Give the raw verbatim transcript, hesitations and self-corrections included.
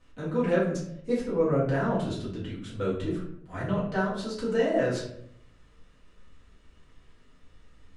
And good heavens, if there were a doubt as to the Duke's motive, why not doubts as to theirs?